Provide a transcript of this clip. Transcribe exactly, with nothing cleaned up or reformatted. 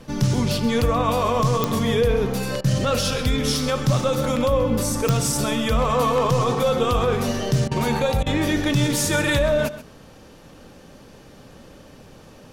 Уж не радует наша вишня под окном с красной ягодой. Мы ходили к ней все реже.